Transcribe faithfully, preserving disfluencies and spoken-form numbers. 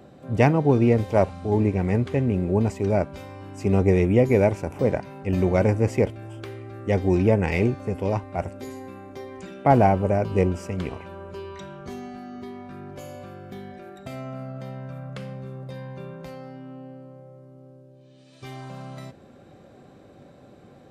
Ya no podía entrar públicamente en ninguna ciudad, sino que debía quedarse afuera, en lugares desiertos, y acudían a él de todas partes. Palabra del Señor.